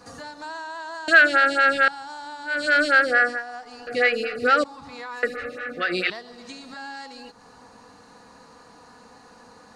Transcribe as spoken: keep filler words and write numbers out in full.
كيف رفعت وإلى